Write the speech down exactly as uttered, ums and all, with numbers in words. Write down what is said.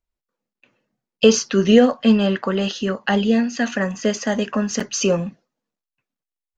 Estudió en el Colegio Alianza Francesa de Concepción.